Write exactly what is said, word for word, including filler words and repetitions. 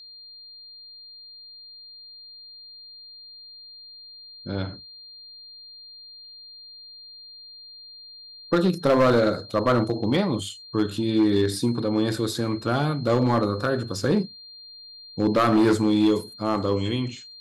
É. Por que que trabalha, trabalha um pouco menos? Porque cinco da manhã, se você entrar, dá uma hora da tarde para sair? Ou dá mesmo e eu. Ah, dá uma e vinte?